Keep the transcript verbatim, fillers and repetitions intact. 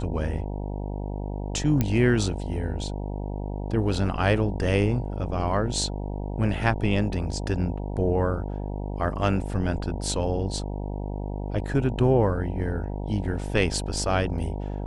slipped away. Two years of years. There was an idle day of ours when happy endings didn't bore our unfermented souls. I could adore your eager face beside me